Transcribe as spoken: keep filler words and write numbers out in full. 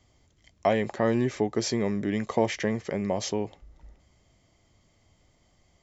I am currently focusing on building core strength and muscle